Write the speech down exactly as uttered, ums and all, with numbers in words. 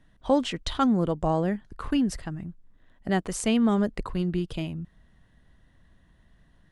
"Hold your tongue, little baller, the queen's coming." And at the same moment the queen bee came.